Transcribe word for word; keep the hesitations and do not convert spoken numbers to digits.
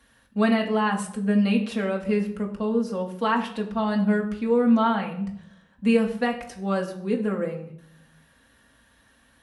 When at last the nature of his proposal flashed upon her pure mind, the effect was withering.